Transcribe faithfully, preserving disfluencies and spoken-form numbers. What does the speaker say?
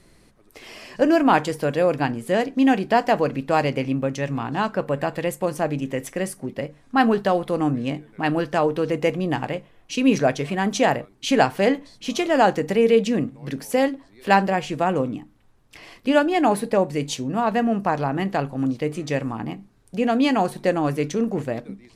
În urma acestor reorganizări, minoritatea vorbitoare de limbă germană a căpătat responsabilități crescute, mai multă autonomie, mai multă autodeterminare și mijloace financiare, și la fel și celelalte trei regiuni, Bruxelles, Flandra și Valonia. Din o mie nouă sute optzeci și unu avem un parlament al comunității germane, din o mie nouă sute nouăzeci un guvern,